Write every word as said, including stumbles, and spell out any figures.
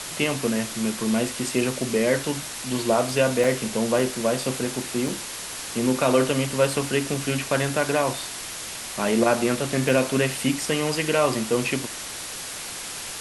tempo, né? Por mais que seja coberto, dos lados é aberto, então vai, tu vai sofrer com frio, e no calor também tu vai sofrer com frio de quarenta graus. Aí lá dentro a temperatura é fixa em onze graus, então tipo,